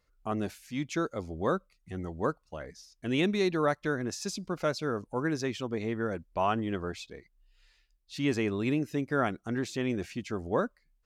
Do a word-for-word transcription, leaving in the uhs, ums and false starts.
on the future of work in the workplace and the M B A director and assistant professor of organizational behavior at Bond University. She is a leading thinker on understanding the future of work